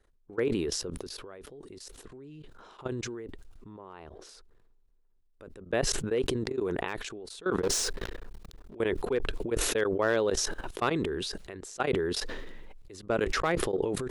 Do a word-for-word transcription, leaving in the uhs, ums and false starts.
radius of this rifle is three hundred miles. But the best they can do in actual service, when equipped with their wireless finders and sighters, is about a trifle over